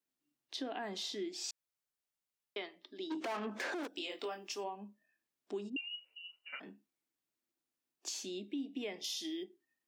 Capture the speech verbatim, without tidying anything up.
这暗示现理当特别端庄，不厌其必变时，